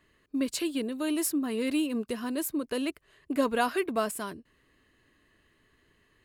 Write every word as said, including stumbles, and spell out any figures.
مےٚ چھےٚ ینہٕ وٲلس معیاری امتحانس متعلق گھبراہٹ باسان۔